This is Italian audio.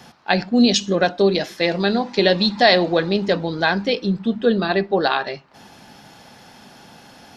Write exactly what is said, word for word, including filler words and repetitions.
Alcuni esploratori affermano che la vita è ugualmente abbondante in tutto il mare polare.